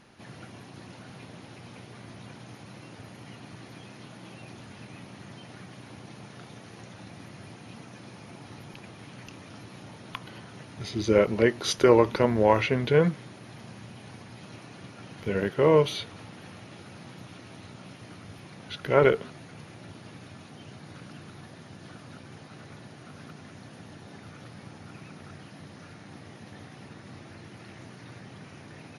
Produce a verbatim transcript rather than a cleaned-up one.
This is at Lake Steilacoom, Washington. There it goes. Just got it.